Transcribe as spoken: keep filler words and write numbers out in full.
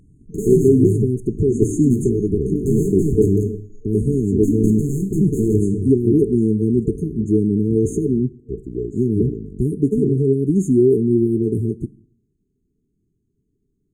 You have to put the feet out of the cotton and the hand, and then you know, with me and wanted the cotton gin, and all of a sudden, you know, that became a whole lot easier, and we were able to help